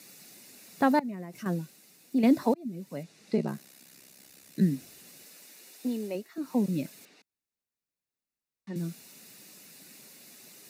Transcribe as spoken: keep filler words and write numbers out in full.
到外面来看了，你连头也没回，对吧？嗯，你没看后面，看呢？